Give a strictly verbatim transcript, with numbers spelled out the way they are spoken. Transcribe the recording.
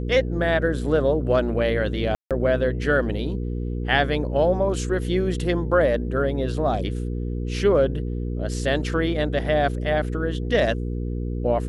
It matters little one way or the other whether Germany, having almost refused him bread during his life, should, a century and a half after his death, offer